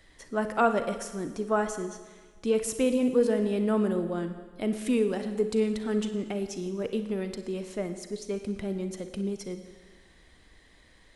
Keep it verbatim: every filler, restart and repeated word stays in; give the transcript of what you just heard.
Like other excellent devices, the expedient was only a nominal one, and few out of the doomed hundred and eighty were ignorant of the offence which their companions had committed.